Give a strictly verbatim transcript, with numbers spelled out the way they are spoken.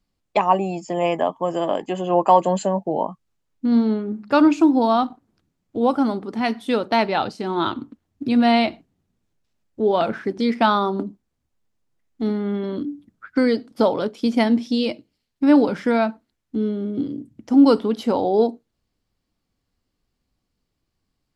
压力之类的，或者就是说高中生活。嗯，高中生活我可能不太具有代表性了，因为我实际上嗯是走了提前批，因为我是嗯通过足球